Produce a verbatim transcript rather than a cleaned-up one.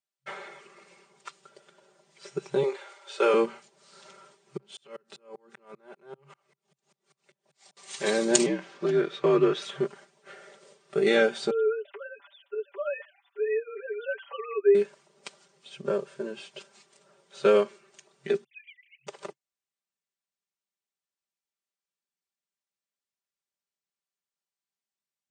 That's the thing. So I'm gonna start uh, working on that now. And then yeah, look at that sawdust. But yeah, so just about finished. So yep.